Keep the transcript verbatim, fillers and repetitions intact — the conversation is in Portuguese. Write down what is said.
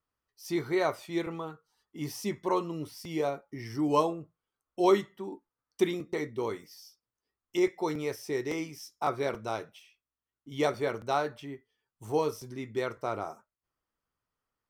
se reafirma e se pronuncia João oito, trinta e dois. E conhecereis a verdade, e a verdade vos libertará.